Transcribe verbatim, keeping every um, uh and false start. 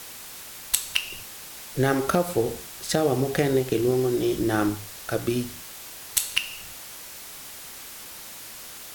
Nam Kafo shawa mokene kiluongo ni Nam Kabich.